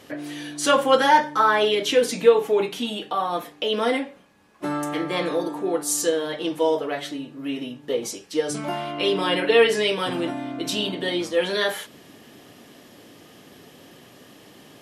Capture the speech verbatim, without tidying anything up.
So for that, I chose to go for the key of A minor, and then all the chords uh, involved are actually really basic. Just A minor, there is an A minor with a G in the bass, there's an F,